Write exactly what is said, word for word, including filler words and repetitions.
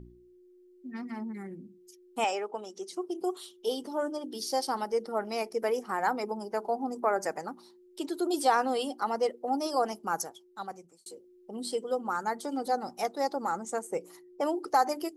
হুম হুম হুম। হ্যাঁ, এরকমই কিছু, কিন্তু এই ধরনের বিশ্বাস আমাদের ধর্মে একেবারেই হারাম এবং এটা কখনোই করা যাবে না। কিন্তু তুমি জানোই আমাদের অনেক অনেক মাজার আমাদের দেশে, এবং সেগুলো মানার জন্য জানো এত এত মানুষ আছে, এবং তাদেরকে